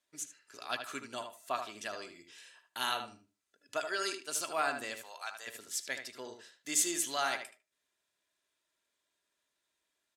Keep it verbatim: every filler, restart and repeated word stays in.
because I could not fucking tell you. Um, but really, that's not what I'm there for. I'm there for the spectacle. This is like